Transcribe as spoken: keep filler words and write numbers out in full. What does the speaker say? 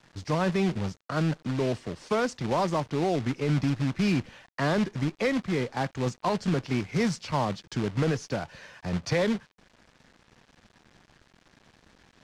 His driving was unlawful. First, he was, after all, the N D P P, and the N P A Act was ultimately his charge to administer. And ten